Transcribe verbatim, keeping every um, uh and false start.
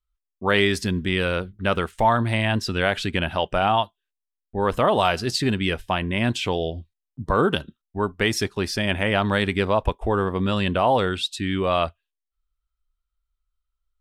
raised and be a, another farmhand, so they're actually going to help out. Where with our lives, it's going to be a financial burden. We're basically saying, hey, I'm ready to give up a quarter of a million dollars to uh,